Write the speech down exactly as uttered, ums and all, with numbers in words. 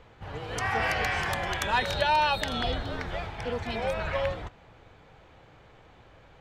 Nice job! So maybe it'll change his mind.